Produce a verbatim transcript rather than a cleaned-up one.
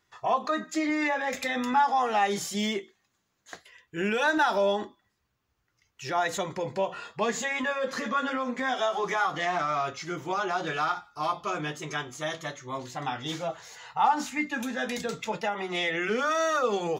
On continue avec un marron là, ici. Le marron. Toujours avec son pompon. Bon, c'est une très bonne longueur, hein, regarde, hein, euh, tu le vois là, de là, hop, un mètre cinquante-sept, hein, tu vois où ça m'arrive. Ensuite, vous avez donc pour terminer le